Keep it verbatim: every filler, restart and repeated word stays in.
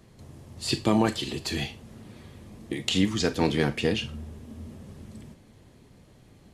C'est pas moi qui l'ai tué. Qui vous a tendu un piège?